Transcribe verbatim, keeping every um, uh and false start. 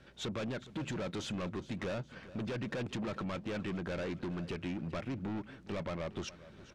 sebanyak tujuh ratus sembilan puluh tiga, menjadikan jumlah kematian di negara itu menjadi empat ribu delapan ratus